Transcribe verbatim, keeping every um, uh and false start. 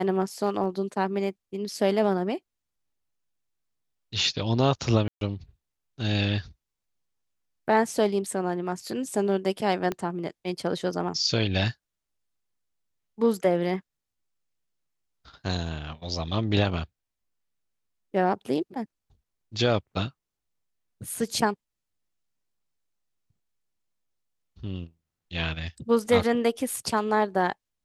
animasyon olduğunu tahmin ettiğini söyle bana bir. İşte onu hatırlamıyorum. Ee, Ben söyleyeyim sana animasyonu. Sen oradaki hayvanı tahmin etmeye çalış o zaman. söyle. Buz devri. Ha, o zaman bilemem. Cevaplayayım mı? Cevapla. Sıçan. Hmm, yani Buz ak- devrindeki sıçanlar da